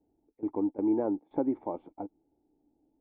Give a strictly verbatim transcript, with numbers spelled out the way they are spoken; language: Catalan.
El contaminant s'ha difós al